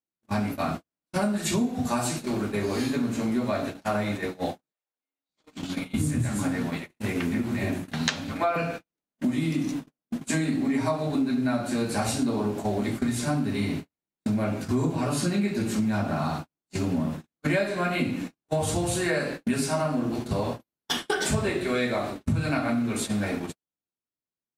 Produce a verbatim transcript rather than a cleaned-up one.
하니까 사람들이 전부 가식적으로 되고, 예를 들면 종교가 이제 타락이 되고, 이세상화되고 이렇게 되기 때문에 정말 우리 저희 우리 학우분들이나 저 자신도 그렇고 우리 그리스도인들이 정말 더 바로 서는 게 더 중요하다. 지금은 그래야지만이 그 소수의 몇 사람으로부터 초대교회가 퍼져나가는 걸 생각해 보시죠.